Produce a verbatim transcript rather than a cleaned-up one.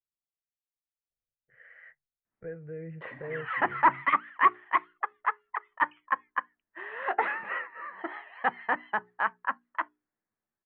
Meu Deus do céu.